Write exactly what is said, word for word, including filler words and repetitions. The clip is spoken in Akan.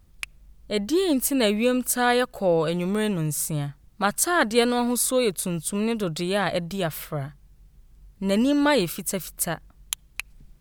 Ɛdeɛn nti na wiem taa yɛ kɔɔ anwummere nonsia. M'ataadeɛ no ahosuo yɛ tuntum ne dodoe a ɛde afra. N'anim ayɛ fitafita.